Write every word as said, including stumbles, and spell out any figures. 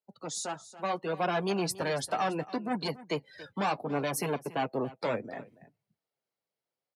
jatkossa valtiovarainministeriöstä annettu budjetti maakunnalle ja sillä pitää tulla toimeen.